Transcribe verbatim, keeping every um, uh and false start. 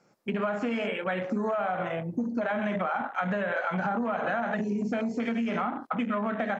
ඊට පස්සේ වයිෆ් කිව්වා මේ මුකුත් කරන්න එපා. අද අඟහරුවාද අද හීලින් සර්විස් එක තියෙනවා. අපි ප්‍රොමෝට් එකක්